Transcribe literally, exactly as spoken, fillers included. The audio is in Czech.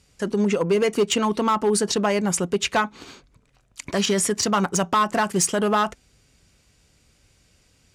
se to může objevit, většinou to má pouze třeba jedna slepička, takže se třeba zapátrat, vysledovat.